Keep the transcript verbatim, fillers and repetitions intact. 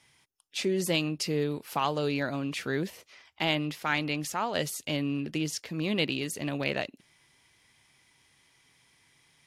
choosing to follow your own truth and finding solace in these communities in a way that